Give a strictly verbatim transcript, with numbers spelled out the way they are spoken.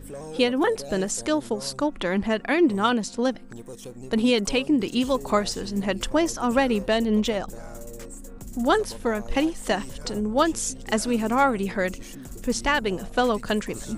He had once been a skillful sculptor and had earned an honest living, but he had taken to evil courses and had twice already been in jail. Once for a petty theft, and once, as we had already heard, for stabbing a fellow countryman.